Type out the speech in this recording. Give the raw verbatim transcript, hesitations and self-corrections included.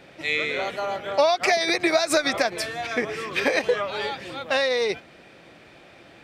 Okay, ibindi bibazo bitatu. Eh